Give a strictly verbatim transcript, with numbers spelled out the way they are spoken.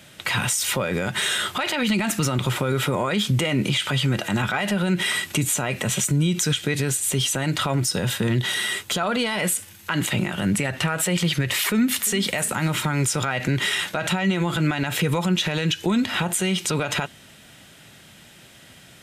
Podcast-Folge. Heute habe ich eine ganz besondere Folge für euch, denn ich spreche mit einer Reiterin, die zeigt, dass es nie zu spät ist, sich seinen Traum zu erfüllen. Claudia ist Anfängerin. Sie hat tatsächlich mit fünfzig erst angefangen zu reiten, war Teilnehmerin meiner vier Wochen Challenge und hat sich sogar tatsächlich